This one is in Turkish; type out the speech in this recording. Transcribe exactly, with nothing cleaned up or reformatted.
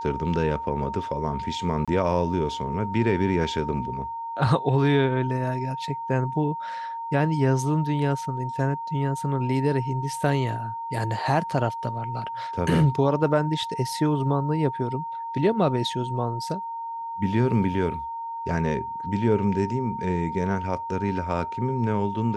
yaptırdım da yapamadı falan pişman diye ağlıyor sonra. Birebir yaşadım bunu. Oluyor öyle ya gerçekten. Bu yani yazılım dünyasının, internet dünyasının lideri Hindistan ya. Yani her tarafta varlar. Tabii. Bu arada ben de işte S E O uzmanlığı yapıyorum. Biliyor musun abi S E O uzmanlığı sen? Biliyorum biliyorum. Yani biliyorum dediğim e, genel hatlarıyla hakimim, ne olduğunu